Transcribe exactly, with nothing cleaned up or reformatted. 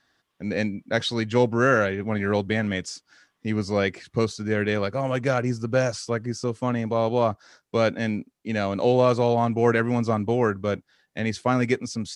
And and actually Joel Barrera, one of your old bandmates, he was like posted the other day, like, oh my God, he's the best. Like, he's so funny and blah, blah, blah. But, and, you know, and Ola's all on board. Everyone's on board, but, and he's finally getting some